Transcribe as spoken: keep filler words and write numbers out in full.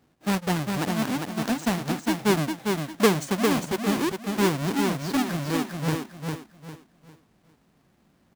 hoa đào mãn mãn của các dòng các gia đình để sống để sống hữu ích của những mùa xuân khởi